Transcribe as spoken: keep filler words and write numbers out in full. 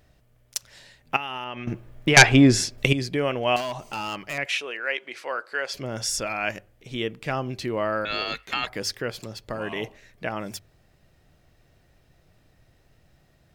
Um, yeah, he's he's doing well. Um, actually, right before Christmas, uh, he had come to our uh, caucus Christmas party wow. down in